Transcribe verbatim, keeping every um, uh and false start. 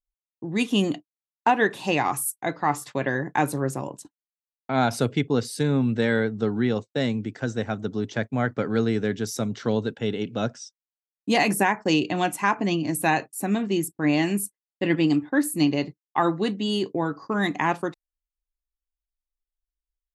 wreaking utter chaos across Twitter as a result. Uh, so people assume they're the real thing because they have the blue check mark, but really they're just some troll that paid eight bucks. Yeah, exactly. And what's happening is that some of these brands that are being impersonated are would-be or current advertisers